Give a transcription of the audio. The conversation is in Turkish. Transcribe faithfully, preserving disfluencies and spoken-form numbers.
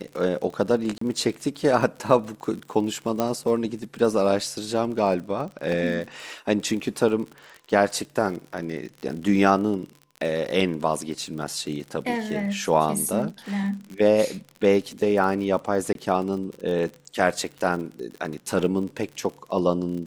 e, o kadar ilgimi çekti ki hatta bu ko- konuşmadan sonra gidip biraz araştıracağım galiba. E, hani çünkü tarım gerçekten hani yani dünyanın e, en vazgeçilmez şeyi tabii ki Evet, şu anda. kesinlikle. Ve belki de yani yapay zekanın e, gerçekten e, hani tarımın pek çok alanın